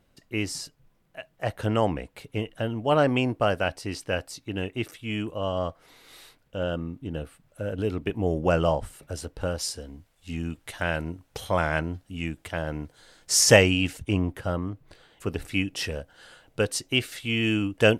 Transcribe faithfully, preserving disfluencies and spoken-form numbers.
is economic. And what I mean by that is that, you know, if you are, um, you know, a little bit more well off as a person, you can plan, you can save income for the future. But if you don't